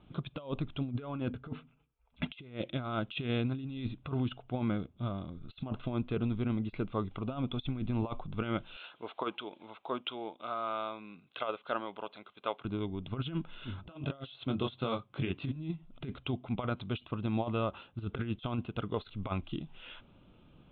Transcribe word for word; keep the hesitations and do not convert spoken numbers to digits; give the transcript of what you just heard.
капитала, тъй като моделът не е такъв, че, а, че нали, ние първо изкупуваме а, смартфоните, реновираме ги, след това ги продаваме. Тоест има един лак от време, в който, в който а, трябва да вкараме оборотен капитал преди да го отвържем. Там трябваше да сме доста креативни, тъй като компанията беше твърде млада за традиционните търговски банки.